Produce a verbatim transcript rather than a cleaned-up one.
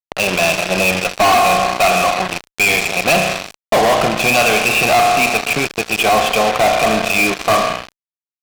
Amen. In the name of the Father, and the Son, and the Holy Spirit. Amen. Well, welcome to another edition of Seeds of Truth. This is your host, Joel Kraft, coming to you from